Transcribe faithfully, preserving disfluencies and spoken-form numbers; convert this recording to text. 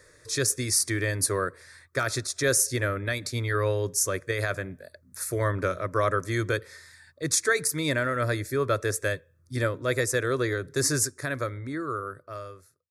it's just these students, or gosh, it's just, you know, nineteen year olds, like they haven't formed a, a broader view. But it strikes me, and I don't know how you feel about this, that, you know, like I said earlier, this is kind of a mirror of